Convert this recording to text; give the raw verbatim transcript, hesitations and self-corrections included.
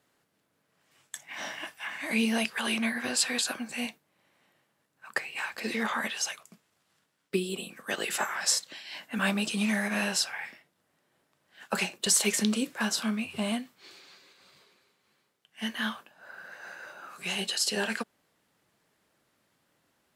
Are you like really nervous or something? Okay, yeah, because your heart is like beating really fast. Am I making you nervous? Or... Okay, just take some deep breaths for me. In and out. Okay, just do that a couple.